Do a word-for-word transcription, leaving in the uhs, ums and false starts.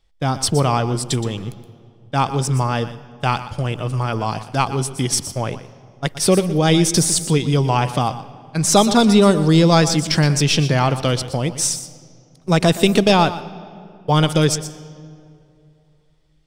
That's what I was doing. That was my, that point of my life. That was this point. Like sort of ways to split your life up. And sometimes you don't realize you've transitioned out of those points. Like I think about one of those